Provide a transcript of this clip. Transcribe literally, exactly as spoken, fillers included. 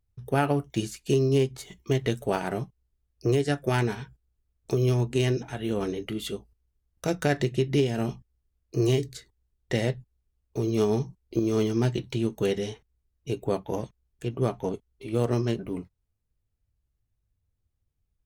kwako tic ki ngec me tekwaro, ngec akwana onyo gin aryo-ni ducu. Kakati ki diro, ngec, tet, onyo nyonyo ma kitiyo kwede i gwoko ki dwoko yoto me dul.